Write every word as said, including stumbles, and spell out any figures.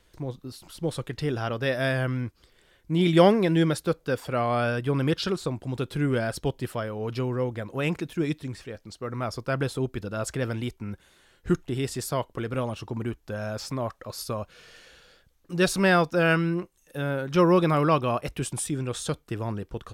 små, små saker til her, og det er um, Neil Young er nå med støtte fra Johnny Mitchell, som på en måte truer Spotify og Joe Rogan, og egentlig truer ytringsfriheten, spør du meg, så jeg ble så oppgitt det. Jeg skrev en liten hurtig hissig sak på Liberalerne som kommer ut uh, snart, altså. Det som er at um, uh, Joe Rogan har jo laget sytten sytti vanlige podcaster